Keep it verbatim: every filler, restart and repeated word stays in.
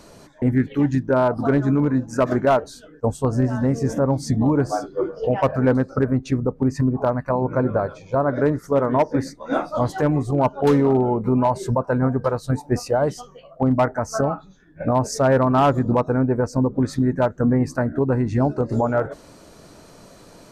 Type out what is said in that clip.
Em virtude da, do grande número de desabrigados, então suas residências estarão seguras com o patrulhamento preventivo da Polícia Militar naquela localidade. Já na Grande Florianópolis, nós temos um apoio do nosso Batalhão de Operações Especiais, com embarcação. Nossa aeronave do Batalhão de Aviação da Polícia Militar também está em toda a região, tanto Balneário